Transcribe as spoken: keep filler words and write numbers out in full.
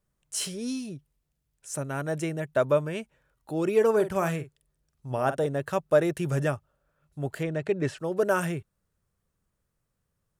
छी! सनान जे इन टब में कोरीअड़ो वेठो आहे। मां त इन खां परे थी भॼां। मूंखे इन खे ॾिसिणो बि न आहे।